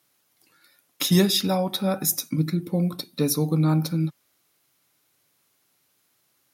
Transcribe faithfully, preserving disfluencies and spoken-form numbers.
Kirchlauter ist Mittelpunkt der sog.